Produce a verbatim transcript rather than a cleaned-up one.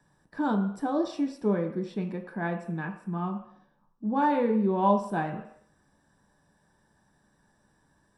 "Come, tell us your story," Grushenka cried to Maximov. "Why are you all silent?"